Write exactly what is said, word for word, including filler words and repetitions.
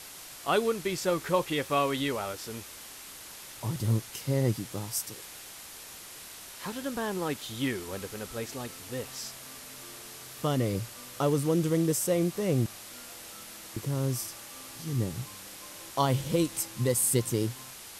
I wouldn't be so cocky if I were you, Allison. I don't care, you bastard. How did a man like you end up in a place like this? Funny. I was wondering the same thing. Because, you know, I hate this city.